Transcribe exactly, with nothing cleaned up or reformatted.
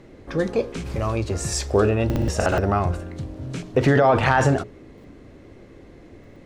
drink it. You can always just squirt it into the side of their mouth. If your dog hasn't